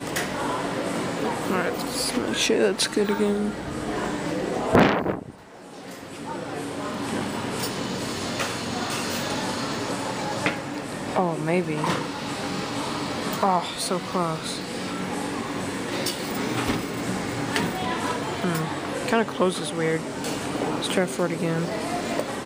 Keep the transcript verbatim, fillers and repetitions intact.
Alright, let's make sure that's good again. Oh, maybe. Oh, so close. Hmm. Kind of close is weird. Let's try for it again.